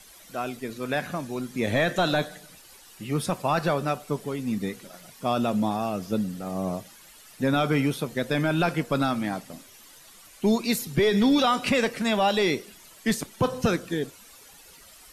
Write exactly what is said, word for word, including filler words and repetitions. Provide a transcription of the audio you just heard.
डाल के जुलेखा बोलती है तलक यूसुफ आ जाओ ना, अब तो कोई नहीं देख रहा। काला माअज़ल्लाह, जनाब यूसुफ कहते हैं मैं अल्लाह की पनाह में आता हूं, तू इस बेनूर आंखें रखने वाले इस पत्थर के